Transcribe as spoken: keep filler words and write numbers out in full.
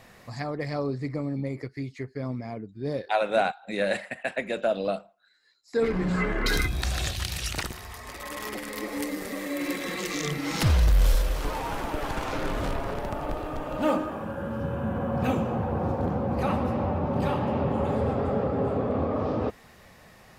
Well, how the hell is he going to make a feature film out of this? Out of that, yeah. I get that a lot. So the No! No! Cut! Cut!